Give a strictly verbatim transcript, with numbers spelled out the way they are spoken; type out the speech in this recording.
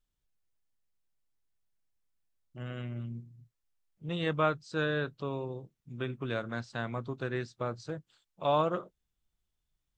हम्म। नहीं, ये बात से तो बिल्कुल यार मैं सहमत हूँ तेरे इस बात से। और